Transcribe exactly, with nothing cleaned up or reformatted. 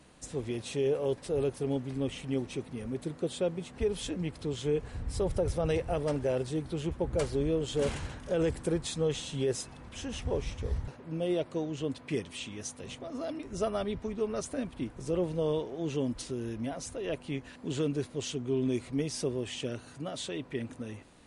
Wiecie, od elektromobilności nie uciekniemy, tylko trzeba być pierwszymi, którzy są w tak zwanej awangardzie, którzy pokazują, że elektryczność jest przyszłością. My jako urząd pierwsi jesteśmy, a za, za nami pójdą następni. Zarówno urząd miasta, jak i urzędy w poszczególnych miejscowościach naszej pięknej